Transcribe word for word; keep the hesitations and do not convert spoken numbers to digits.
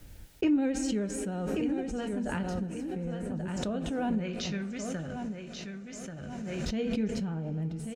Immerse yourself in the pleasant atmosphere of the Stolterer Nature Reserve. Take your time and